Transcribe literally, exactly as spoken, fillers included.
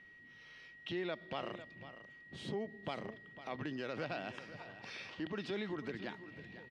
கீழே per super அப்படிங்கிறத இப்படி சொல்லி கொடுத்துருக்கேன்.